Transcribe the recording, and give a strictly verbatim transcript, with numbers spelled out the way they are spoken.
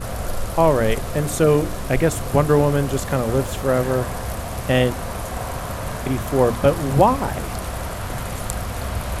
All right, and so I guess Wonder Woman just kind of lives forever, and eighty-four, but why?